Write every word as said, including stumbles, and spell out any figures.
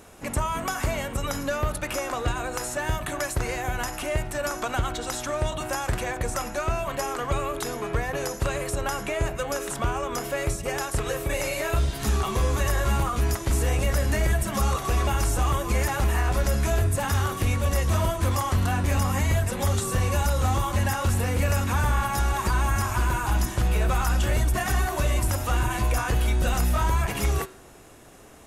Guitar in my hands and the notes became loud as the sound caressed the air, and I kicked it up a notch as I strolled without a care, cause I'm going down the road to a brand new place, and I'll get there with a smile on my face. Yeah, so lift me up, I'm moving on, singing and dancing while I play my song. Yeah, I'm having a good time, keeping it going. Come on, clap your hands and won't you sing along, and now let's take it up high, high, high. Give our dreams their wings to fly. Gotta keep the fire, keep the